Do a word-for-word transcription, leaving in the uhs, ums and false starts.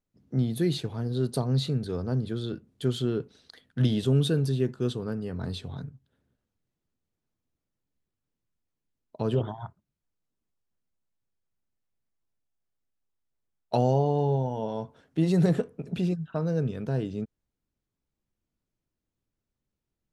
你最喜欢的是张信哲，那你就是就是李宗盛这些歌手，那你也蛮喜欢的。哦，就还好。哦，毕竟那个，毕竟他那个年代已经